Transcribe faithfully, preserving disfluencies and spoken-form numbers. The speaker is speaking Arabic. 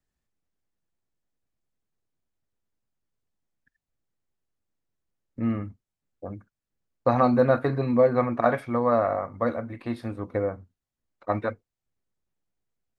امم فاحنا عندنا فيلد الموبايل زي ما انت عارف اللي هو موبايل ابلكيشنز وكده. عندنا